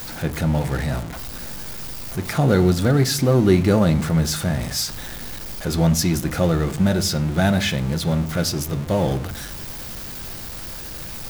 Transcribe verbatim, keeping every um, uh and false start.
had come over him. The color was very slowly going from his face, as one sees the color of medicine vanishing as one presses the bulb.